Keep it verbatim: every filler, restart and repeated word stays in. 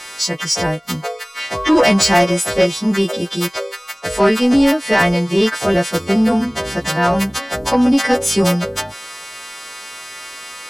gestalten. Du entscheidest, welchen Weg ihr geht. Folge mir für einen Weg voller Verbindung, Vertrauen, Kommunikation